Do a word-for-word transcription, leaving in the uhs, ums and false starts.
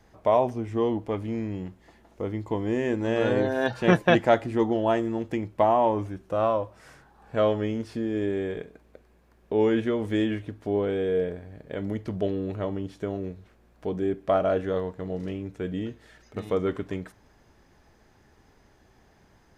pausa o jogo pra vir, pra vir comer, né? É. Tinha que explicar que jogo online não tem pausa e tal. Realmente, hoje eu vejo que, pô, é, é muito bom realmente ter um, poder parar de jogar a qualquer momento ali pra Sim. fazer o que eu tenho que